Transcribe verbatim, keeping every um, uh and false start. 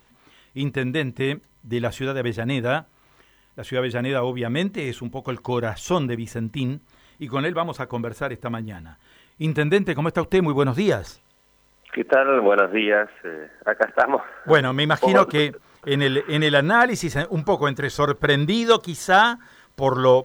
intendente de la ciudad de Avellaneda. La ciudad de Avellaneda obviamente es un poco el corazón de Vicentín y con él vamos a conversar esta mañana. Intendente, ¿cómo está usted? Muy buenos días. ¿Qué tal? Buenos días. Eh, acá estamos. Bueno, me imagino que en el, en el análisis, un poco entre sorprendido quizá por lo,